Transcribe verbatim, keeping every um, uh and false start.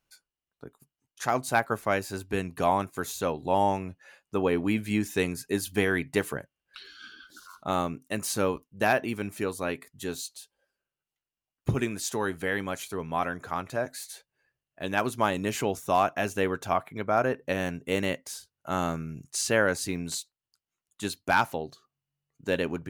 Like, child sacrifice has been gone for so long. The way we view things is very different. Um, and so that even feels like just putting the story very much through a modern context. And that was my initial thought as they were talking about it. And in it, um, Sarah seems just baffled that it would